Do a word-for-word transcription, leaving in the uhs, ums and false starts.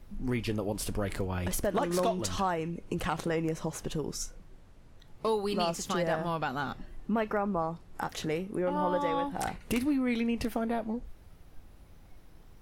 region that wants to break away. I spent like a long Scotland. time in Catalonia's hospitals. Oh, we need to find year. out more about that. My grandma, actually. We were on Aww. holiday with her. Did we really need to find out more?